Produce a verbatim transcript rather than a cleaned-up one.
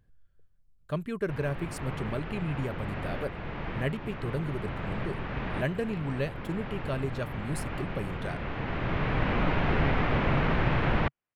Computer graphics மற்றும் multimedia படித்த அவர், நடிப்பைத் தொடங்குவதற்கு முன்பு லண்டனில் உள்ள ட்ரினிட்டி காலேஜ் ஆஃப் மியூசிக்கில் பயின்றார்.